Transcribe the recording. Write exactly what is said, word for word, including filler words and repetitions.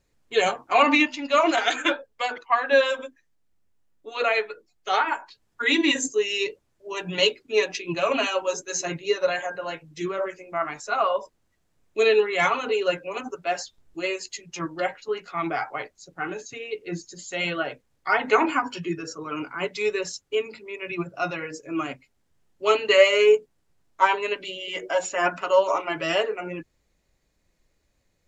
you know, I want to be a Chingona. But part of what I've thought previously would make me a Chingona was this idea that I had to like do everything by myself, when in reality, like one of the best ways to directly combat white supremacy is to say like, I don't have to do this alone. I do this in community with others. And like one day I'm going to be a sad puddle on my bed and I'm going to